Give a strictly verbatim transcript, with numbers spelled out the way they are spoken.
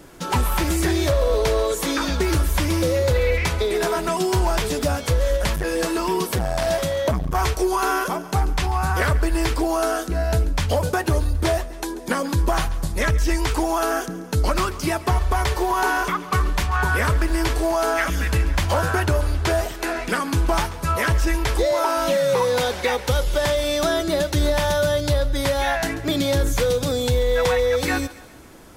See, oh, see, see. You never know what you got until you lose it. Papa kuan, ya bini kuan, ope dompe, namba, ya chin kuan, ono dia papa kuan, ya bini kuan, ope dompe, namba, ya chin kuan. Waka papa wanya biya, wanya biya, mini asomu ye.